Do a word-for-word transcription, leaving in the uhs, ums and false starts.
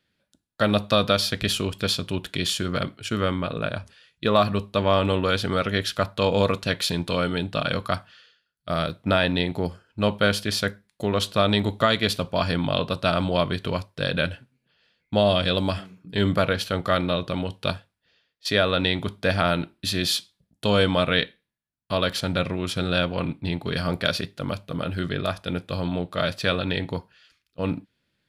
kannattaa tässäkin suhteessa tutkia syvemmälle. Ja ilahduttavaa on ollut esimerkiksi katsoa Orthexin toimintaa, joka ää, näin niin kuin nopeasti se kuulostaa niin kuin kaikista pahimmalta tämä muovituotteiden maailma ympäristön kannalta, mutta siellä niin kuin tehdään siis toimari Alexander Rosenlew on niin kuin ihan käsittämättömän hyvin lähtenyt tuohon mukaan, että siellä niin kuin on